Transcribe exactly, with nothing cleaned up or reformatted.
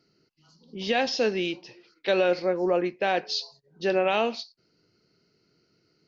Ja s'ha dit que les regularitats generals